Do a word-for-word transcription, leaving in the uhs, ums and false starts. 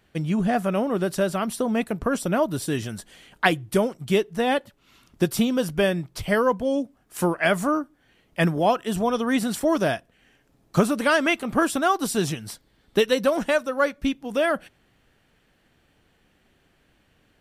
and you have an owner that says, I'm still making personnel decisions. I don't get that. The team has been terrible forever, and what is one of the reasons for that? Because of the guy making personnel decisions. They, they don't have the right people there.